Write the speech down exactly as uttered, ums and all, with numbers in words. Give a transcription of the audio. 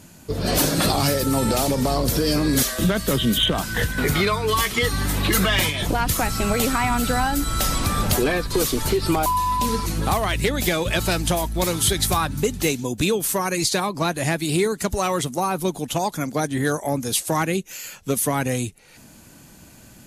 I had no doubt about them. That doesn't suck. If you don't like it, too bad. Last question. Were you high on drugs? Last question. Kiss my... All right, here we go. F M Talk one oh six point five Midday Mobile, Friday style. Glad to have you here. A couple hours of live local talk, and I'm glad you're here on this Friday, the Friday